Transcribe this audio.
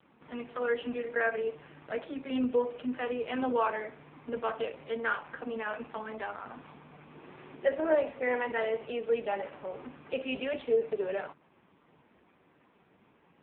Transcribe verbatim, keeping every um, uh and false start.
and acceleration due to gravity by keeping both confetti and the water in the bucket and not coming out and falling down on us. This is an experiment that is easily done at home, if you do choose to do it at home.